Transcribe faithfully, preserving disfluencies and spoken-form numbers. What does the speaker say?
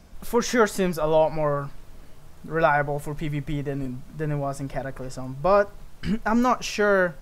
for sure seems a lot more reliable for PvP than in, than it was in Cataclysm, but I'm not sure